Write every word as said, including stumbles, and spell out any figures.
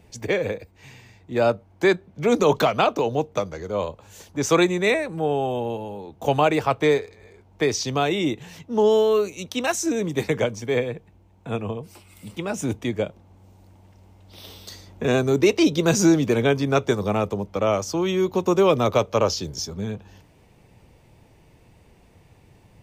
してやってるのかなと思ったんだけど、でそれにねもう困り果ててしまい、もう行きますみたいな感じで、あの行きますっていうかあの出て行きますみたいな感じになってるのかなと思ったら、そういうことではなかったらしいんですよね。